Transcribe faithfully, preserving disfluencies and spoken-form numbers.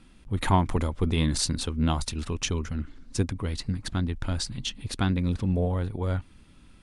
"We can't put up with the innocence of nasty little children," said the great and expanded personage, expanding a little more, as it were.